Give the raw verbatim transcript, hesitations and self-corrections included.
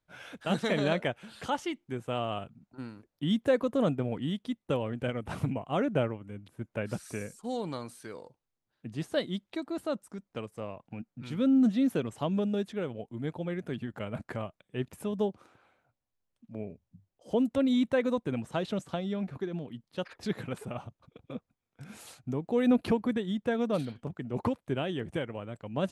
確かになんか歌詞ってさ、うん。言いたいことなんてもう言い切ったわみたいなの多分まああるだろうね、絶対。だって、そうなんすよ。実際一曲さ、作ったらさ、もう自うん。分の人生のさんぶんのいちぐらいもう埋め込めるというか、なんかエピソード、もう本当に言いたいことってでも最初のさん、よんきょくでもう言っちゃってるからさ、残りの曲で言いたいことなんでも特に残ってないよみたいなのはなんかマジ